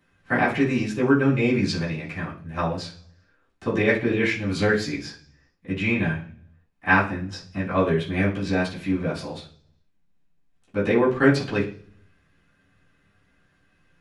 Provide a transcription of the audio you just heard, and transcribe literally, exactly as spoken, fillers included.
For after these there were no navies of any account in Hellas, till the expedition of Xerxes. Aegina, Athens, and others may have possessed a few vessels, but they were principally